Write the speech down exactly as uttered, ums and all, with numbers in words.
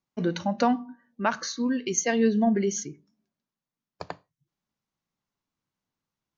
de trente ans, Mark Soule est sérieusement blessé.